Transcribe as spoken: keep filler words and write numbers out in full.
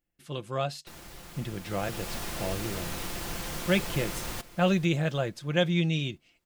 full of rust into a drive that's quality life. Brake kits, L E D headlights, whatever you need,